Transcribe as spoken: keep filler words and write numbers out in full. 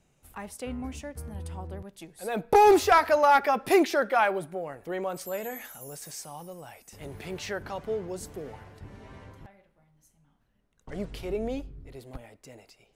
I've stained more shirts than a toddler with juice. And then boom shakalaka, Pink Shirt Guy was born. Three months later, Alyssa saw the light, and Pink Shirt Couple was formed. I'm tired of wearing the same outfit. Are you kidding me? It is my identity.